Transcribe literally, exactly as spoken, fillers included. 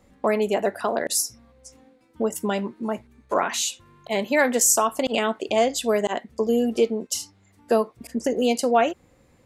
or any of the other colors with my, my brush. And here I'm just softening out the edge where that blue didn't go completely into white.